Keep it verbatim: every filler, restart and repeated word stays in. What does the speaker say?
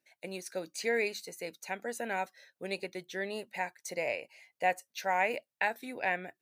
and use code T R H to save ten percent off when you get the Journey pack today. That's try F U M